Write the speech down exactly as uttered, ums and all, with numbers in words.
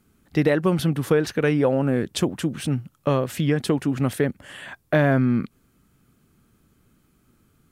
Det er et album, som du forelsker dig i årene to tusind og fire til to tusind og fem. Øhm,